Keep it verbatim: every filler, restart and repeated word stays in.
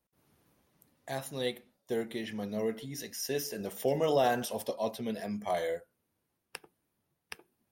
Ethnic Turkish minorities exist in the former lands of the Ottoman Empire.